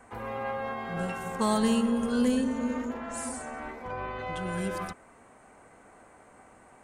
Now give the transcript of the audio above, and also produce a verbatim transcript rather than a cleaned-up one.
The falling leaves drift